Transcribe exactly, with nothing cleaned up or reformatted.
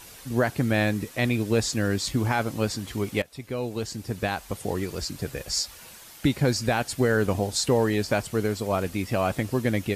recommend any listeners who haven't listened to it yet to go listen to that before you listen to this, because that's where the whole story is. That's where there's a lot of detail. I think we're going to get